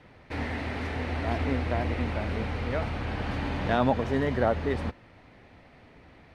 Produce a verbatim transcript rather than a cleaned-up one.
Kain, kain, kain. Yun. Yaman ko sini gratis.